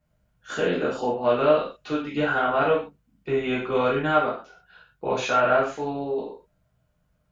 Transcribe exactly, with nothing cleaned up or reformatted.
خیلی خوب، حالا تو دیگه همه رو به یه گاری نبند. با شرف و